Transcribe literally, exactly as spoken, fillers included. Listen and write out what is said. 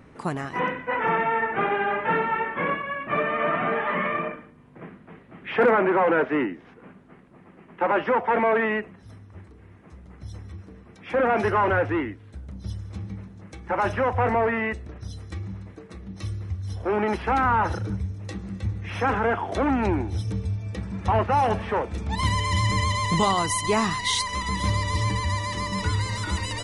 کند. شنوندگان عزیز توجه فرمایید. شنوندگان عزیز توجه فرمایید. خونین شهر، شهر خون آزاد شد. بازگشت.